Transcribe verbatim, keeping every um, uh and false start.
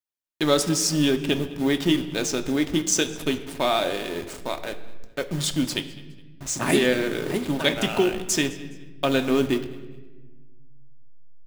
Jeg vil også lige sige, Kenneth, du er ikke helt, altså, du er ikke helt selv fri fra, øh, fra at, at udskyde ting. Altså, nej, det er, nej, du er nej, rigtig nej. god til at lade noget ligge.